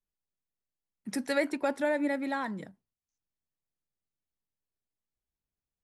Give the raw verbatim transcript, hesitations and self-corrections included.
Tutte ventiquattro ore a Mirabilandia.